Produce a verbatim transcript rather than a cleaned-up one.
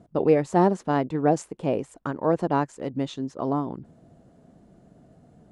but we are satisfied to rest the case on orthodox admissions alone.